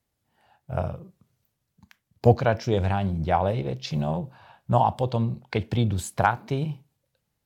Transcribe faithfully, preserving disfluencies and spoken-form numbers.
pokračuje v hraní ďalej väčšinou. No a potom, keď prídu straty,